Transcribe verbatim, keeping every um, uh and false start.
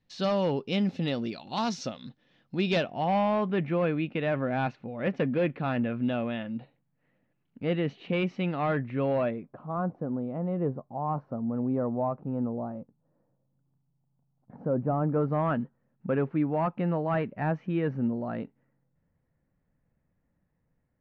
so infinitely awesome. We get all the joy we could ever ask for. It's a good kind of no end. It is chasing our joy constantly, and it is awesome when we are walking in the light. So John goes on, but if we walk in the light as he is in the light,